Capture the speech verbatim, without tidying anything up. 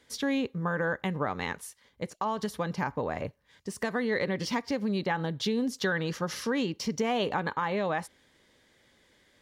mystery, murder, and romance. It's all just one tap away. Discover your inner detective when you download June's Journey for free today on iOS.